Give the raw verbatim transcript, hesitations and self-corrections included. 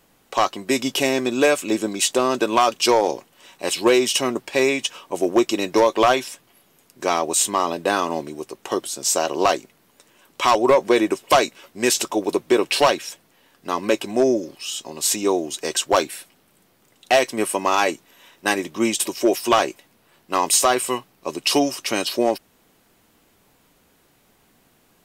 Pac and Biggie came and left, leaving me stunned and lockjawed. As rage turned the page of a wicked and dark life, God was smiling down on me with a purpose inside a light. Powered up, ready to fight, mystical with a bit of trife. Now I'm making moves on the C O's ex-wife. Asked me if I'm alright, ninety degrees to the fourth flight. Now I'm cipher of the truth, transformed